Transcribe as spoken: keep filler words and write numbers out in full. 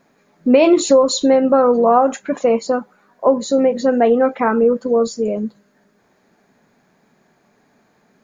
Main Source member Large Professor also makes a minor cameo towards the end.